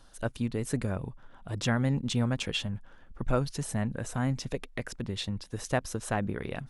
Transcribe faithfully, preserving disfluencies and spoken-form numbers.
A few days ago, a German geometrician proposed to send a scientific expedition to the steppes of Siberia